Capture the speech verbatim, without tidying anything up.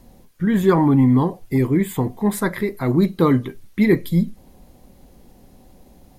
Plusieurs monuments et rues sont consacrés à Witold Pilecki.